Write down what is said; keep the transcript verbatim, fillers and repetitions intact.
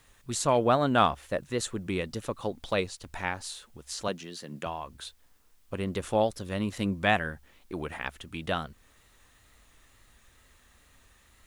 We saw well enough that this would be a difficult place to pass with sledges and dogs, but in default of anything better, it would have to be done.